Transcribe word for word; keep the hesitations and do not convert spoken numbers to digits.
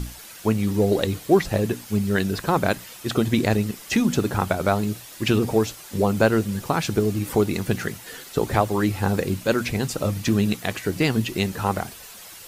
when you roll a horse head when you're in this combat, is going to be adding two to the combat value, which is of course one better than the clash ability for the infantry. So cavalry have a better chance of doing extra damage in combat.